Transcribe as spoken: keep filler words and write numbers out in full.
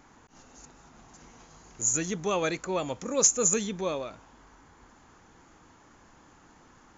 заебала реклама просто заебала